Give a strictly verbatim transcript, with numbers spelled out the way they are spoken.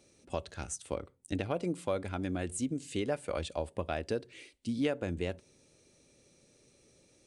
Podcast-Folge. In der heutigen Folge haben wir mal sieben Fehler für euch aufbereitet, die ihr beim Wert